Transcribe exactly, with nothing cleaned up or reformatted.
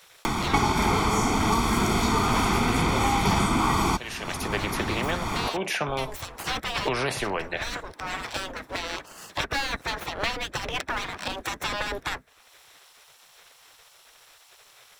Решимости добиться перемен к лучшему уже сегодня.